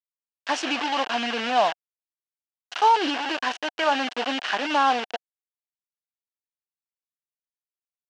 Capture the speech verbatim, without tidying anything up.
다시 미국으로 가는군요. 처음 미국에 갔을 때와는 조금 다른 마음이죠.